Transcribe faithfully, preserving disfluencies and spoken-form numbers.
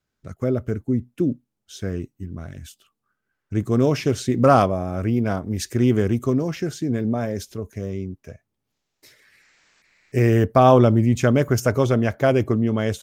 da quella per cui tu sei il maestro. Riconoscersi, brava Rina mi scrive, riconoscersi nel maestro che è in te. E Paola mi dice, a me questa cosa mi accade col mio maestro